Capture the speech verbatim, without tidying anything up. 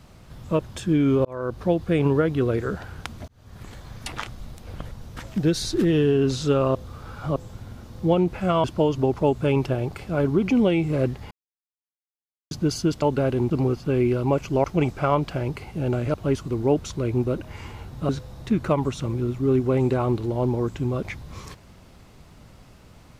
up to our propane regulator. This is uh, a one pound disposable propane tank. I originally had this system that in them with a, a much larger twenty pound tank, and I had a place with a rope sling, but it was too cumbersome. It was really weighing down the lawnmower too much.